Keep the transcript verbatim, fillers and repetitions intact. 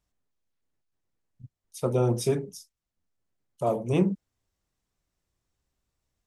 تصدق أنا نسيت. متعادلين.